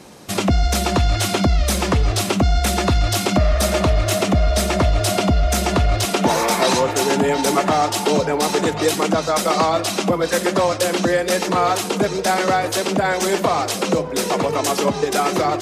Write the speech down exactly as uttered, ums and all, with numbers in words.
Them a talk about them want to this place, man, just after all. When we check it out, them brain is small. Seven times rise, seven times we fall. Double it, I must have mash up the dance hall.